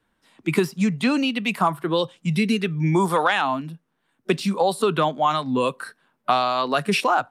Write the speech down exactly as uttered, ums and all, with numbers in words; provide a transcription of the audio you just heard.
Because you do need to be comfortable. You do need to move around, but you also don't want to look uh, like a schlep.